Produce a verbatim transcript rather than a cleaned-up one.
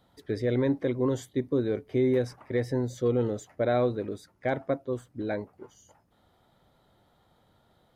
Especialmente algunos tipos de orquídeas crecen solo en los prados de los Cárpatos blancos.